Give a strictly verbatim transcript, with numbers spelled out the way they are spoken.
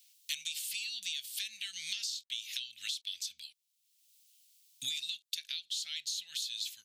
and we feel the offender must be held responsible. We look to outside sources for